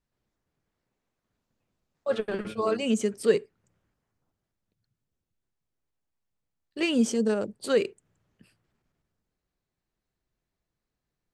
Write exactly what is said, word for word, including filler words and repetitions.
或者说另一些罪，另一些的罪。